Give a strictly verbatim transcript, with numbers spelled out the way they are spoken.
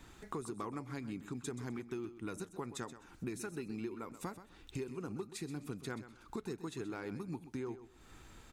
Coi dự báo năm hai nghìn không trăm hai mươi tư là rất quan trọng để xác định liệu lạm phát hiện vẫn ở mức trên năm phần trăm có thể quay trở lại mức mục tiêu.